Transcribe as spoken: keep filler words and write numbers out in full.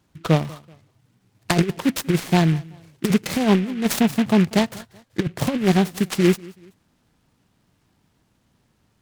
corps. À l'écoute des femmes, il crée en mille neuf cent cinquante-quatre le premier institut